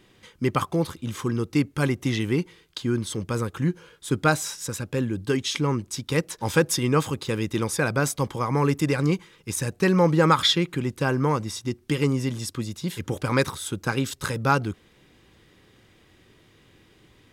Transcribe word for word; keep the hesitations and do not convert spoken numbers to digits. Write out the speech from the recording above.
Mais par contre, il faut le noter, pas les T G V, qui eux ne sont pas inclus. Ce pass, ça s'appelle le Deutschland Ticket. En fait, c'est une offre qui avait été lancée à la base temporairement l'été dernier, et ça a tellement bien marché que l'État allemand a décidé de pérenniser le dispositif. Et pour permettre ce tarif très bas de